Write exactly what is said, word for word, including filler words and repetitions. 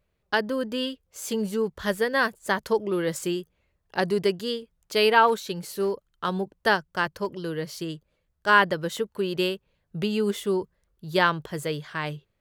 ꯑꯗꯨꯗꯤ ꯁꯤꯡꯖꯨ ꯐꯖꯅ ꯆꯥꯊꯣꯛꯂꯨꯔꯁꯤ, ꯑꯗꯨꯗꯒꯤ ꯆꯩꯔꯥꯎꯆꯤꯡꯁꯨ ꯑꯃꯨꯛꯇ ꯀꯥꯊꯣꯛꯂꯨꯔꯁꯤ, ꯀꯥꯗꯕꯁꯨ ꯀꯨꯏꯔꯦ, ꯚꯤꯌꯨꯁꯨ ꯌꯥꯝ ꯐꯖꯩ ꯍꯥꯏ꯫